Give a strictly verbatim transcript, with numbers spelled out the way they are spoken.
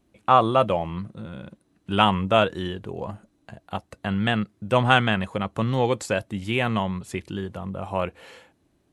alla de eh, landar i då att en män, de här människorna på något sätt genom sitt lidande har